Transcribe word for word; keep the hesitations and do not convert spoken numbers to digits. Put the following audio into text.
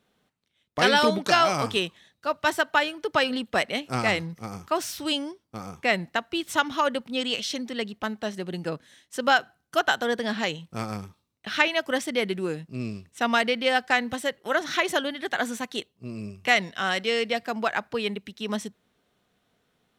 Payung kalau terbuka, kau ah. okey, kau pasal payung tu payung lipat eh ah, kan. Ah, kau swing ah, kan, tapi somehow dia punya reaction tu lagi pantas daripada kau. Sebab kau tak tahu dia tengah high. Ah, high ni aku rasa dia ada dua. Hmm. Sama ada dia akan pasal orang high selalu dia tak rasa sakit. Hmm. Kan? Uh, dia dia akan buat apa yang dia fikir masa